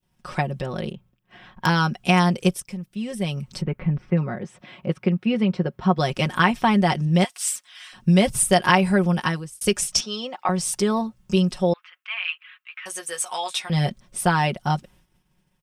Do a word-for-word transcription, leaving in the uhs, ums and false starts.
credibility. Um, and it's confusing to the consumers. It's confusing to the public. And I find that myths, myths that I heard when I was sixteen are still being told today because of this alternate side of